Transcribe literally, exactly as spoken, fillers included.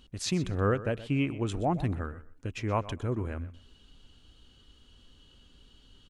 It seemed to her that he was wanting her, that she ought to go to him.